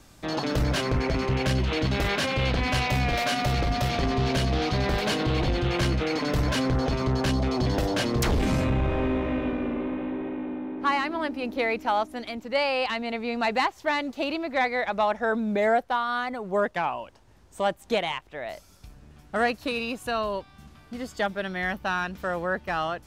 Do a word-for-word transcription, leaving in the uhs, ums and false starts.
Hi, I'm Olympian Carrie Tellefson, and today I'm interviewing my best friend Katie McGregor about her marathon workout. So let's get after it. All right, Katie, so you just jump in a marathon for a workout.